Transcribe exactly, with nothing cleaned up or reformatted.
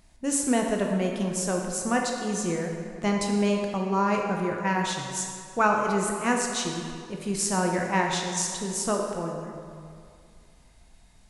This method of making soap is much easier than to make a lye of your ashes, while it is as cheap if you sell your ashes to the soap boiler.